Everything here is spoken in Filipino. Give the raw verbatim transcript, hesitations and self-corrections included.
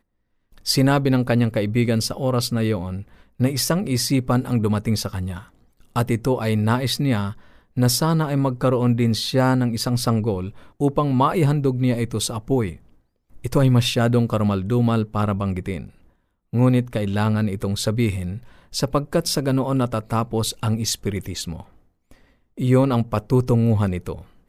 Sinabi ng kanyang kaibigan sa oras na iyon na isang isipan ang dumating sa kanya, at ito ay nais niya na sana ay magkaroon din siya ng isang sanggol upang maihandog niya ito sa apoy. Ito ay masyadong karumaldumal para banggitin. Ngunit kailangan itong sabihin sapagkat sa ganoon natatapos ang espiritismo. Iyon ang patutunguhan nito.